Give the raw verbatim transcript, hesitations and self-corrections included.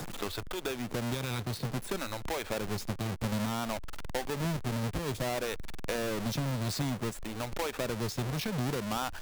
giusto, se tu devi cambiare la Costituzione non puoi fare questi colpi di mano, o comunque non puoi fare, eh, diciamo così, questi, non puoi fare queste procedure, ma